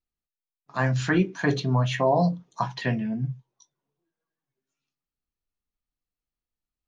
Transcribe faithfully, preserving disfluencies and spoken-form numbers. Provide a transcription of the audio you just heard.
I'm free pretty much all afternoon.